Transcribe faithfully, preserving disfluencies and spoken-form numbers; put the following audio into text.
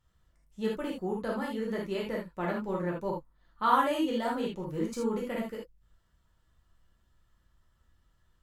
எப்படி கூட்டமா இருந்த தியேட்டர் படம் போடுறப்போ, ஆளே இல்லாம இப்போ வெறிச்சோடி கிடக்கு.